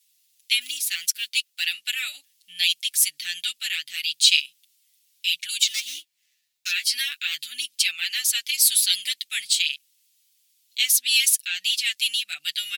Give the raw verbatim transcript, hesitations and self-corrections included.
તેમની સાંસ્કૃતિક પરંપરાઓ નૈતિક સિદ્ધાંતો પર આધારિત છે. એટલું જ નહીં, આજના આધુનિક જમાના સાથે સુસંગત પણ છે. એસબીએસ આદિજાતિની બાબતોમાં